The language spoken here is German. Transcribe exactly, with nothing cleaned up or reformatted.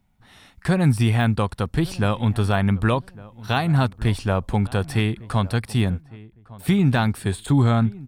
können Sie Herrn Doktor Pichler unter seinem Blog reinhard pichler punkt a t kontaktieren. Vielen Dank fürs Zuhören